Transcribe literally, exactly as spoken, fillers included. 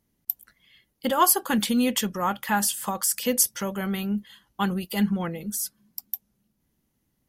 It also continued to broadcast Fox Kids programming on weekend mornings.